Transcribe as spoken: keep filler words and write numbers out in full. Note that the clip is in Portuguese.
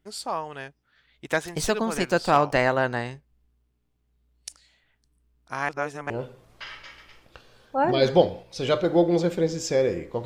no sol, né? E tá sentindo Esse é o conceito atual sol. dela, né? Ah, é mais... Mas, bom, você já pegou algumas referências de série aí. Qual